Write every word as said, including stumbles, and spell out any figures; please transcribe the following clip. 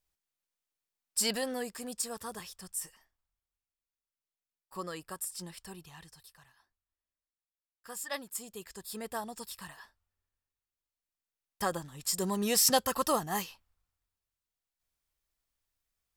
自分の行く道はただ一つ。このイカツチの一人である時から、頭についていくと決めたあの時から、ただの一度も見失ったことはない。